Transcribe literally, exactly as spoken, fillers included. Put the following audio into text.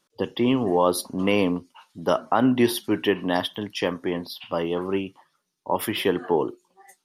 The team was named the undisputed national champions by every official poll.